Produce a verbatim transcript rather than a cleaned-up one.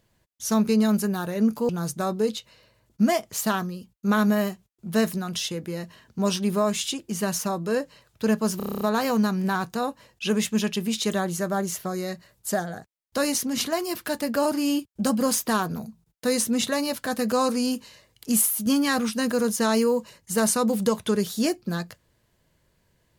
Są pieniądze na rynku, można zdobyć. My sami mamy wewnątrz siebie możliwości i zasoby, które pozwalają nam na to, żebyśmy rzeczywiście realizowali swoje cele. To jest myślenie w kategorii dobrostanu. To jest myślenie w kategorii istnienia różnego rodzaju zasobów, do których jednak